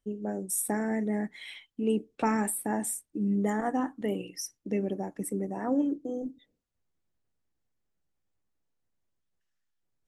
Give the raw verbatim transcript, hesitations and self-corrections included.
ni manzana, ni pasas, nada de eso. De verdad que si me da un, un-